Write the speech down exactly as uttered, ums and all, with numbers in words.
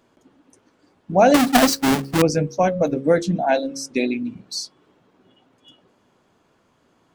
While in high school, he was employed by the Virgin Islands Daily News.